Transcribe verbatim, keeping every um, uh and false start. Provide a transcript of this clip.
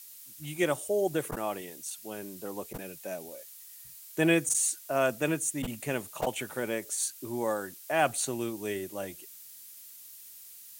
you get a whole different audience when they're looking at it that way. Then it's uh, then it's the kind of culture critics who are absolutely like